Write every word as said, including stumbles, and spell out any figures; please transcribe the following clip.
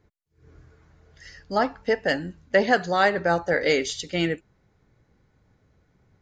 Like Pippin, they had lied about their age to gain advantage.